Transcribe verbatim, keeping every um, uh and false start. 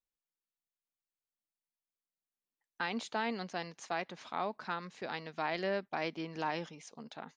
Einstein und seine zweite Frau kamen für eine Weile bei den Leiris unter.